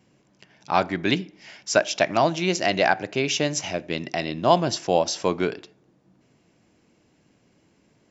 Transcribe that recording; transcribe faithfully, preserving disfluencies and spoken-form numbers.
Arguably, such technologies and their applications have been an enormous force for good.